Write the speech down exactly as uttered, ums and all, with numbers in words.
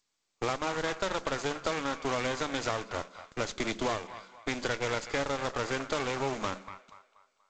La mà dreta representa la naturalesa més alta, l'espiritual, mentre que l'esquerra representa l'ego humà.